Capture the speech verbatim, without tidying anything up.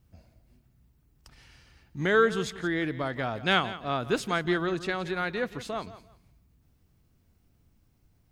Marriage was created by God. Now, uh, this might be a really challenging idea for some.